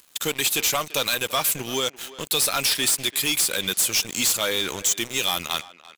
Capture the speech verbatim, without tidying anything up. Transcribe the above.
kündigte Trump dann eine Waffenruhe und das anschließende Kriegsende zwischen Israel und dem Iran an.